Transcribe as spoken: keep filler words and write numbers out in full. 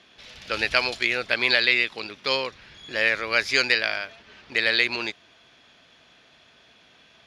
donde estamos pidiendo también la ley del conductor, la derogación de la, de la ley municipal.